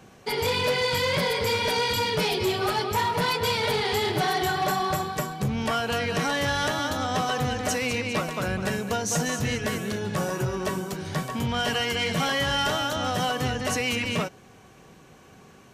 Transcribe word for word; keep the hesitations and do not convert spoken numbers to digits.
बस दिल भरो मरे हयार से